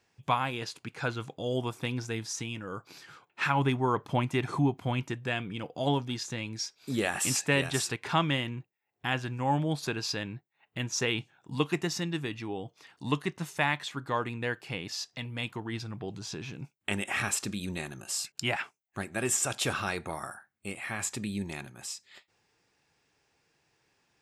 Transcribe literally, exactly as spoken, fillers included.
biased because of all the things they've seen or how they were appointed, who appointed them, you know, all of these things. Yes. Instead, yes. just to come in as a normal citizen and say, look at this individual, look at the facts regarding their case, and make a reasonable decision. And it has to be unanimous. Yeah. Right. That is such a high bar. It has to be unanimous.